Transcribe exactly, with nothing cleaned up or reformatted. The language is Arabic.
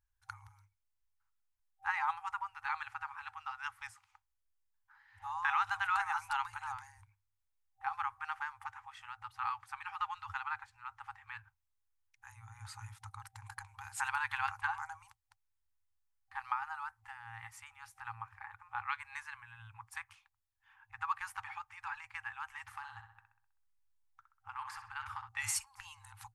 لا يا عم فدا باندا ده، عم اللي فتح محل باندا ده فيصل. الواد ده دلوقتي يا اسطى ربنا يا عم ربنا فاهم فتح في وش الواد ده بصراحه، ومسمينه حوده بندق خلي بالك عشان الواد ده فاتح ماله. ايوه ايوه صحيح افتكرت. انت كان بقى خلي بالك الواد ده كان معانا مين؟ كان معانا الواد ياسين يا اسطى. لما لما الراجل نزل من الموتوسيكل يا دوبك يا اسطى بيحط ايده عليه كده، الواد لقيت فله. انا اقسم بالله اتخضيت. ياسين مين؟